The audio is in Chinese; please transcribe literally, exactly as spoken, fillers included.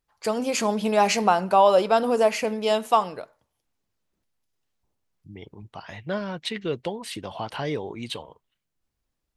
整体使用频率还是蛮高的，一般都会在身边放着。明白。那这个东西的话，它有一种